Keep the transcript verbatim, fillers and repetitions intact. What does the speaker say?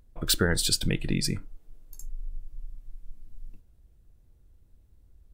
experience just to make it easy.